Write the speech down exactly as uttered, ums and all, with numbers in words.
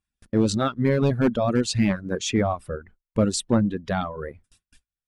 It was not merely her daughter's hand that she offered, but a splendid dowry.